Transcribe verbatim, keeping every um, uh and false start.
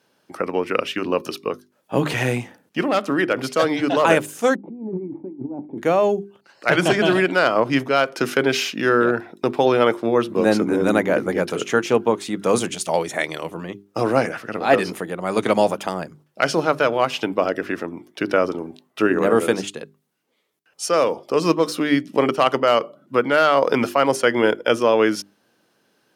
Incredible, Josh. You would love this book. Okay. You don't have to read it. I'm just telling you you'd love I it. I have thirteen of these things left to go. I didn't say you had to read it now. You've got to finish your yeah. Napoleonic Wars books. Then, and then, then I got I got those it. Churchill books. You, those are just always hanging over me. Oh, right. I forgot about I those. I didn't forget them. I look at them all the time. I still have that Washington biography from two thousand three. Or Never finished it. So those are the books we wanted to talk about. But now, in the final segment, as always,